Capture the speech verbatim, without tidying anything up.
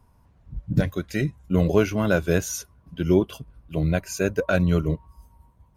D'un côté, l'on rejoint la Vesse, de l'autre, l'on accède à Niolon.